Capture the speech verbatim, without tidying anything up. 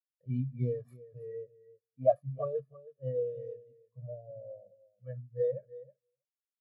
y, y, este, y así puedes eh, como vender